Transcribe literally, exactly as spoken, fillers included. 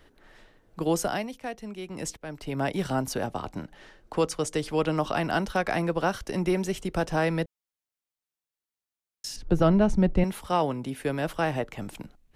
Große Einigkeit hingegen ist beim Thema Iran zu erwarten. Kurzfristig wurde noch ein Antrag eingebracht, in dem sich die Partei mit besonders mit den Frauen, die für mehr Freiheit kämpfen.